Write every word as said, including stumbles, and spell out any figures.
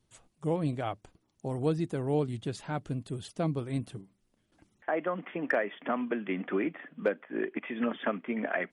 growing up, or was it a role you just happened to stumble into? I don't think I stumbled into it, but uh, it is not something I